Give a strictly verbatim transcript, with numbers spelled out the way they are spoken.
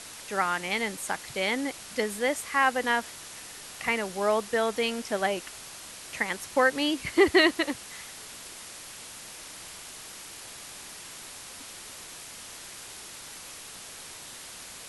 drawn in and sucked in. Does this have enough kind of world building to like transport me?